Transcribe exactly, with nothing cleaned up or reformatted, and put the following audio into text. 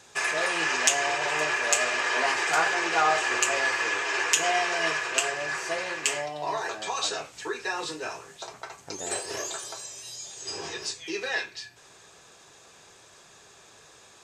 Alright, toss up three thousand dollars. It's event.